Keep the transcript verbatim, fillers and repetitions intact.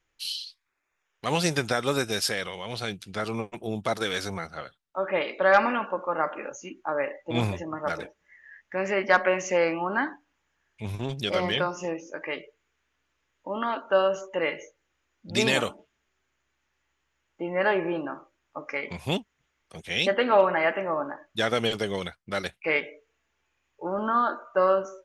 Vamos a intentarlo desde cero. Vamos a intentarlo un, un par de veces más. A ver. Ok, pero hagámoslo un poco rápido, ¿sí? A ver, tenemos que Ujú, ser más rápidos. dale. Entonces ya pensé en una. Ujú, yo también. Entonces, ok. Uno, dos, tres. Dinero. Vino. Dinero y vino. Ok. Ujú, ok. Ya tengo una, ya tengo una. Ya también tengo una. Dale. Ok. Uno, dos,